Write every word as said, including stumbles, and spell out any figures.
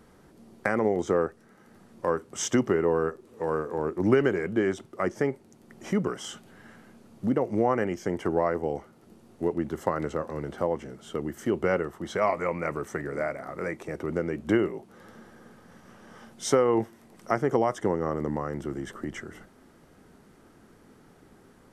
animals are are stupid or, or, or limited is, I think, hubris. We don't want anything to rival what we define as our own intelligence. So we feel better if we say, oh, they'll never figure that out, or they can't do it, and then they do. So I think a lot's going on in the minds of these creatures.